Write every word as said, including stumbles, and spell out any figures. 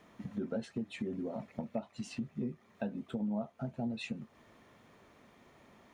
de basket suédois ont participé à des tournois internationaux.